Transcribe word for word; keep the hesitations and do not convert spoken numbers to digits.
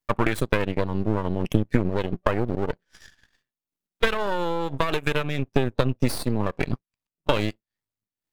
capoli esoteriche non durano molto di più, magari un paio d'ore, però vale veramente tantissimo la pena. Poi